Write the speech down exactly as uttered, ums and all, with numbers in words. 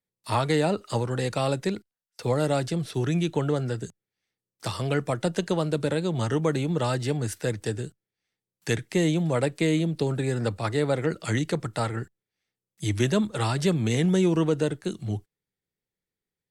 ஆகையால் அவருடைய காலத்தில் சோழராஜ்யம் சுருங்கி கொண்டு வந்தது. தாங்கள் பட்டத்துக்கு வந்த பிறகு மறுபடியும் ராஜ்யம் விஸ்தரித்தது. தெற்கேயும் வடக்கேயும் தோன்றியிருந்த பகைவர்கள் அழிக்கப்பட்டார்கள். இவ்விதம் ராஜ்யம் மேன்மையுறுவதற்கு